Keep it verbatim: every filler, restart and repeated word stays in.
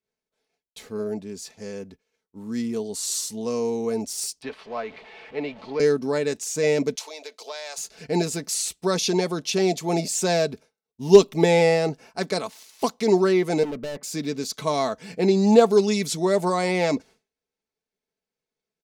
turned his head real slow and stiff-like, and he glared right at Sam between the glass, and his expression never changed when he said, "Look, man, I've got a fucking raven in the backseat of this car, and he never leaves wherever I am.